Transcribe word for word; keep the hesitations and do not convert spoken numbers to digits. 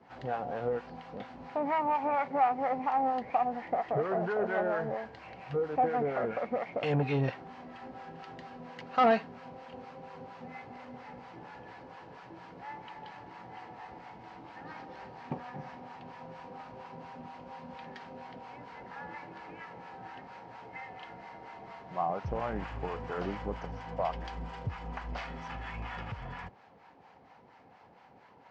Yeah, I heard. Yeah. Hey, McGee. Hi. Wow, it's only four thirty. What the fuck?